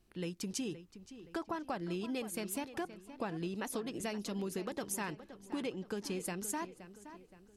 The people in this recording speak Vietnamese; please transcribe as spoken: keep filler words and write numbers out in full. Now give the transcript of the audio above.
lấy chứng chỉ. Cơ quan quản lý nên xem xét cấp, quản lý mã số định danh cho môi giới bất động sản, quy định cơ chế giám sát.